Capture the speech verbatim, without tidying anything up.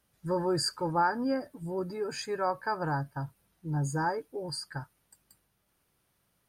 V vojskovanje vodijo široka vrata, nazaj ozka.